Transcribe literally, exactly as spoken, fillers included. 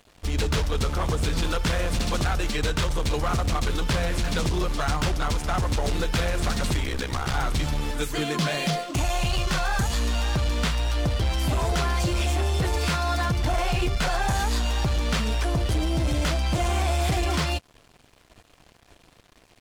Be the joke of the conversation of past, but now they get a dose of Florida popping the past. The hood frown, hope now it's styrofoam the glass. I can see it in my eyes, these that's really mad. Came up, so why you tripping on our paper? We gon' do it again.